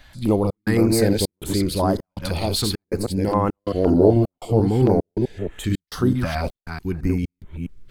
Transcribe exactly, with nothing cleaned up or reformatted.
you know, one of the things and it seems like to have something that's non-hormonal hormonal to treat that would be